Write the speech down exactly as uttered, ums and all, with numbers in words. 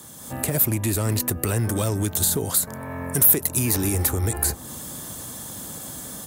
carefully designed to blend well with the sauce and fit easily into a mix.